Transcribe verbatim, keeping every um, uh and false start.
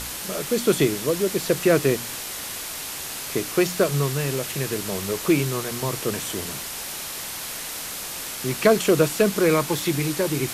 Ma questo sì, voglio che sappiate che questa non è la fine del mondo, qui non è morto nessuno. Il calcio dà sempre la possibilità di